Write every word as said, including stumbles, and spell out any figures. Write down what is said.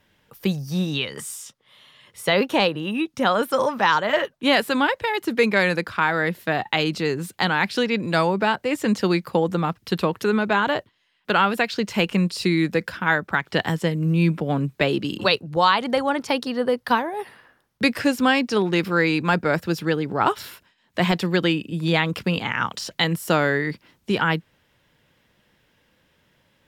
for years. So, Katie, tell us all about it. Yeah, so my parents have been going to the chiro for ages, and I actually didn't know about this until we called them up to talk to them about it. But I was actually taken to the chiropractor as a newborn baby. Wait, why did they want to take you to the chiro? Because my delivery, my birth was really rough. They had to really yank me out. And so the idea